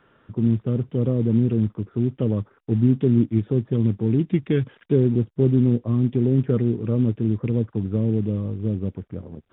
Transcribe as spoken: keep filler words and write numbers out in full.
Ministarstva rada, mirovinskog sustava, obitelji i socijalne politike, te gospodinu Anti Lončaru, ravnatelju Hrvatskog zavoda za zapošljavanje.